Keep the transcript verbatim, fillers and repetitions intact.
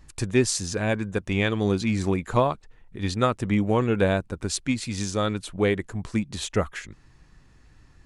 To this is added that the animal is easily caught. It is not to be wondered at that the species is on its way to complete destruction.